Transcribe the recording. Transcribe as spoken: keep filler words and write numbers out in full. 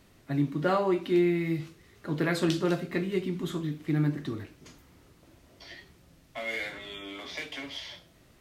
al imputado y que cautelar solicitó a la Fiscalía y que impuso finalmente el tribunal. A ver, los hechos